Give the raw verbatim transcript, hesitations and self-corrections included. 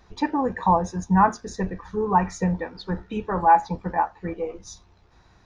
It typically causes nonspecific flu-like symptoms with fever lasting for about three days.